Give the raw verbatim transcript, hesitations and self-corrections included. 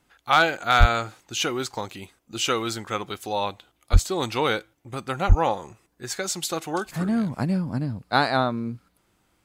I, uh, the show is clunky. The show is incredibly flawed. I still enjoy it, but they're not wrong. It's got some stuff to work through. I know, man. I know, I know. I, um,